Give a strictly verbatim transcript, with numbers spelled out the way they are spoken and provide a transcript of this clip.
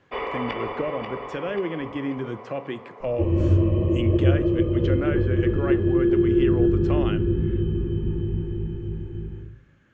thing that we've got on. But today we're going to get into the topic of engagement, which I know is a great word that we hear all the time.